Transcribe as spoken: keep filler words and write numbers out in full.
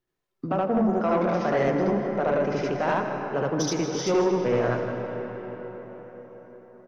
Va convocar un referèndum per ratificar la Constitució Europea.